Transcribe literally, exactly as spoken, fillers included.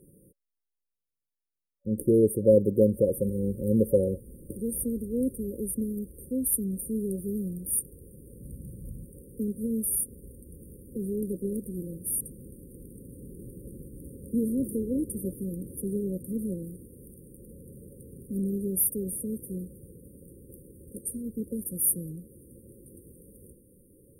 I'm curious if I had the gunshot from here, and the fire. This red water is now coursing through your veins. And yes, of all the blood you lost, you have the weight of the fact for your recovery. I know you're still shaky, but you'll be better soon.